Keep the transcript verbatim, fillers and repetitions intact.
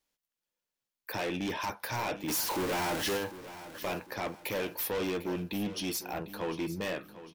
Kaj li hakadis kuraĝe, kvankam kelkfoje vundiĝis ankaŭ li mem.